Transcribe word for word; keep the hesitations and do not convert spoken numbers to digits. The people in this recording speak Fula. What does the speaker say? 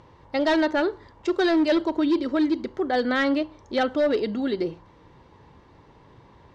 e ngal natal cukalel ngel koko yiɗi hollidde puɗɗal nangue yaltowe e duule ɗe